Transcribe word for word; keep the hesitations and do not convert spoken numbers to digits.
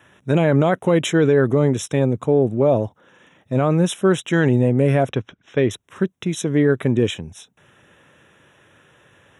then I am not quite sure they are going to stand the cold well, and on this first journey they may have to face pretty severe conditions.